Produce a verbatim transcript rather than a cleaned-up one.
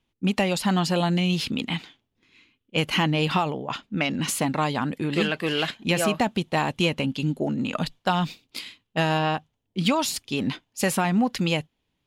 mitä jos hän on sellainen ihminen, että hän ei halua mennä sen rajan yli. Kyllä, kyllä. Ja Joo. sitä pitää tietenkin kunnioittaa. Ö, joskin se sai mut miettimään